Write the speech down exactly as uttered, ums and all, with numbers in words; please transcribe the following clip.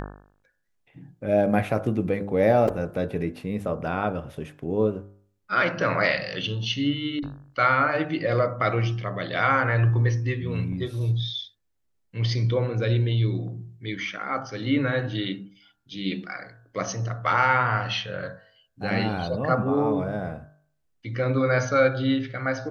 É, mas tá tudo bem com ela? Tá, tá direitinho, saudável, a sua esposa? Ah, então, é, a gente tá, ela parou de trabalhar, né? No começo teve um, teve Isso. uns, uns sintomas ali meio, meio chatos ali, né? De, de ah, placenta baixa, daí a Ah, gente normal, acabou é. ficando nessa de ficar mais